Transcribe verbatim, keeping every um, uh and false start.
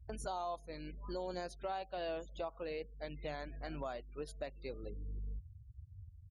Pens are often known as tricolor, chocolate, and tan and white, respectively.